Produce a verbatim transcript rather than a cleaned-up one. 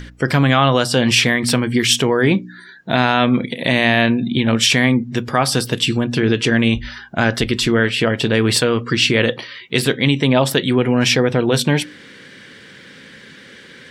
for coming on, Alessa, and sharing some of your story. Um, and, you know, sharing the process that you went through, the journey uh, to get to where you are today. We so appreciate it. Is there anything else that you would want to share with our listeners?